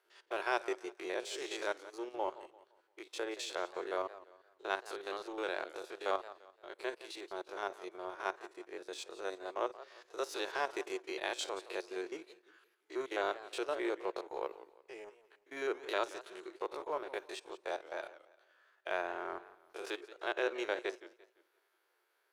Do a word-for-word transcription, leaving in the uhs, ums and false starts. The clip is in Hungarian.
per há té té pé es, és ide kell zoomolni. Picseléssel, hogy a látszódjon az u er el. Tehát, hogy a, a kicsit már hátrébb, mert a há té té pé es az elég nem ad. Tehát az, hogy a há té té pé es, ahogy kezdődik, ugye, micsoda, ő a protokoll. Ő, ugye azt is tudjuk, hogy protokoll, meg kettős per per. Tehát, hogy mivel kezdődik?